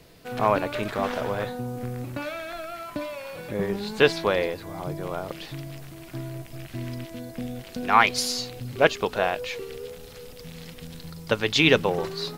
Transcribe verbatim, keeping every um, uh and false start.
Oh, and I can't go out that way. There's this way is where I go out. Nice! Vegetable patch. The Vegeta Bowls.